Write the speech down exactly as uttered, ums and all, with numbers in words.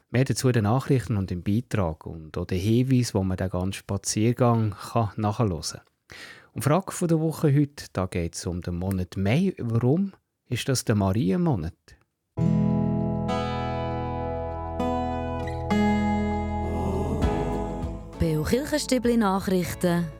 Mehr dazu in den Nachrichten und im Beitrag und auch den Hinweis, wo man den ganzen Spaziergang kann nachhören kann. Und die Frage der Woche heute, da geht es um den Monat Mai. Warum ist das der Marienmonat? Beo Kirchenstübli Nachrichten